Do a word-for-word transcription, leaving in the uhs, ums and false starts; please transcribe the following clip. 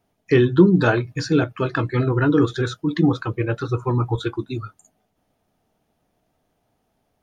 El Dundalk es el actual campeón logrando los tres últimos campeonatos de forma consecutiva.